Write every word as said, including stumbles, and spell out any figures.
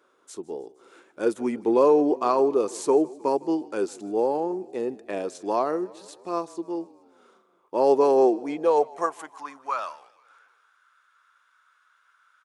As we blow out a soap bubble as long and as large as possible, although we know perfectly well